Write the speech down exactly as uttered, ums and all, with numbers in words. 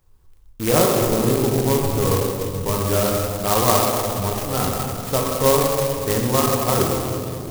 ইয়াৰ উপনৈসমূহৰ ভিতৰত বঞ্জাৰ, টাৱাৰ, মচনা, চক্কৰ, বেনৱাস আৰু